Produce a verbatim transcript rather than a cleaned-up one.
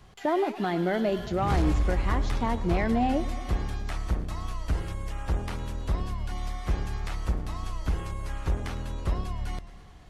Some of my mermaid drawings for hashtag mermaid.